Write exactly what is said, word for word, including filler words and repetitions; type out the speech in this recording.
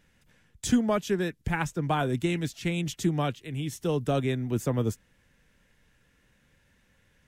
too much of it passed him by. The game has changed too much, and he's still dug in with some of the